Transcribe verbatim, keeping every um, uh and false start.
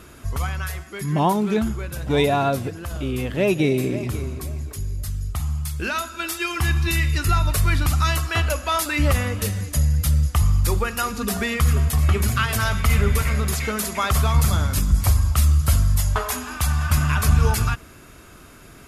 Mangue, goyave et reggae. Love and unity is love of precious ointment upon the head. It went down to the beard, even I and I beard, it went into the skirts of my garment. I don't know.